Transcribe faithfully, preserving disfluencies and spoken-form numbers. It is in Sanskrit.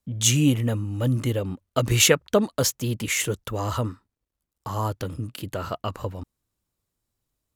जीर्णं मन्दिरम् अभिशप्तम् अस्तीति श्रुत्वाहम् आतङ्कितः अभवम्।